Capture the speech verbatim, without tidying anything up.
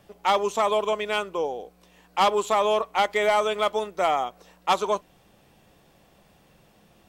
Abusador dominando. Abusador ha quedado en la punta. A su costado.